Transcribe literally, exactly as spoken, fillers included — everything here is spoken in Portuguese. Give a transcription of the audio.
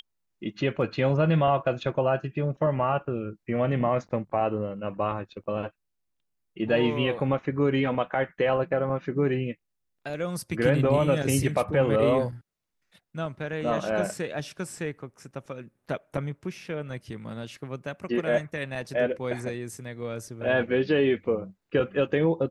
E tinha, pô, tinha uns animais, cada chocolate tinha um formato, tinha um animal estampado na, na barra de chocolate. E daí vinha com Pô, uma figurinha, uma cartela que era uma figurinha. eram uns grandona pequenininhos assim, de assim, tipo meio. papelão. Não, pera aí, Não, acho que eu é, sei, acho que eu sei qual que você tá falando. Tá, tá me puxando aqui, mano. Acho que eu vou até de- procurar na é, internet era, depois aí esse negócio, é, velho. veja aí, pô. Que eu, eu tenho,